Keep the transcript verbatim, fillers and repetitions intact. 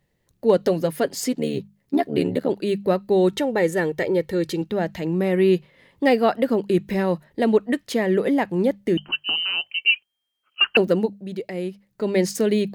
của Tổng giáo phận Sydney nhắc đến Đức Hồng Y Quá Cố trong bài giảng tại nhà thờ Chính tòa Thánh Mary. Ngài gọi Đức Hồng Y Pell là một đức cha lỗi lạc nhất từ Tổng giám mục bê đê a Comensoli